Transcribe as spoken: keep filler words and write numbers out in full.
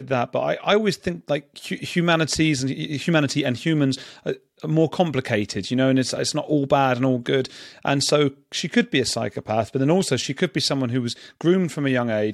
that, but I, I always think like hu- humanities and humanity and humans are, are more complicated, you know, and it's it's not all bad and all good. And so she could be a psychopath, but then also she could be someone who was groomed from a young age